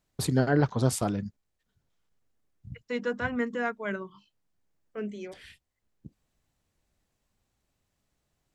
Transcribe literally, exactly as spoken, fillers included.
cocinar las cosas salen. Estoy totalmente de acuerdo contigo.